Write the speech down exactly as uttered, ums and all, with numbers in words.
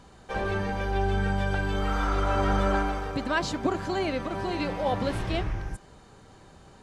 Під ваші бурхливі, бурхливі облиски.